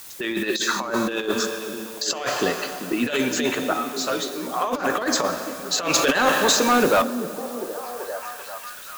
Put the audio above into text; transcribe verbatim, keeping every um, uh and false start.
do that's kind of cyclic, that you don't even think about. So I've had a great time. The sun's been out, what's the moan about?